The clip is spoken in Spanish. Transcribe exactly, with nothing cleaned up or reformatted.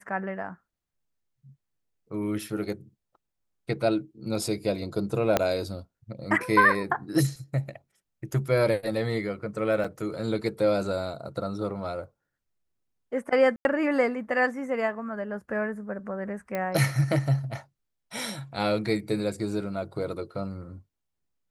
escalera. Uy, pero qué, qué tal, no sé, que alguien controlara eso. En que tu peor enemigo controlara tú en lo que te vas a, a transformar. Estaría terrible, literal, sí sería como de los peores superpoderes que hay. Aunque tendrás que hacer un acuerdo con,